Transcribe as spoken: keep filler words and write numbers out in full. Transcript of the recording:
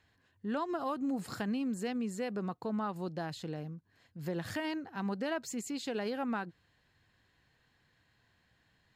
לא מאוד מובחנים זה מזה במקום העבודה שלהם, ולכן המודל הבסיסי של העיר המעגלית